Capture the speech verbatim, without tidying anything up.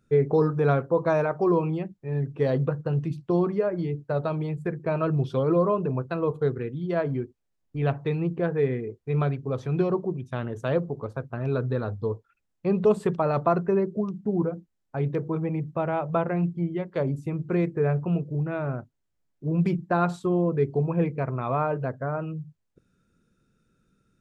eh, de la época de la colonia, en el que hay bastante historia y está también cercano al Museo del Oro, donde muestran la orfebrería y, y las técnicas de, de manipulación de oro que utilizaban en esa época, o sea, están en las de las dos. Entonces, para la parte de cultura, ahí te puedes venir para Barranquilla, que ahí siempre te dan como una, un vistazo de cómo es el carnaval de acá.